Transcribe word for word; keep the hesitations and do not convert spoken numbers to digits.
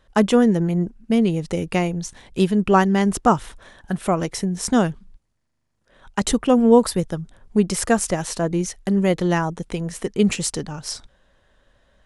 I joined them in many of their games, even Blind Man's Buff and Frolics in the Snow. I took long walks with them, we discussed our studies and read aloud the things that interested us.